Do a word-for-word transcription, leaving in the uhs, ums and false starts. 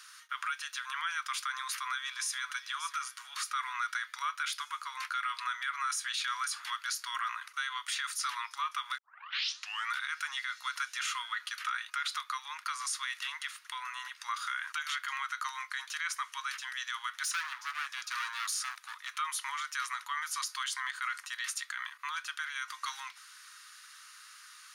Обратите внимание, то, что они установили светодиоды с двух сторон этой платы, чтобы колонка равномерно освещалась в обе стороны. Да и вообще в целом плата вы... Это не какой-то дешевый Китай. Так что колонка за свои деньги вполне неплохая. Также, кому эта колонка интересна, под этим видео в описании вы найдете на нее ссылку. И там сможете ознакомиться с точными характеристиками. Ну а теперь я эту колонку...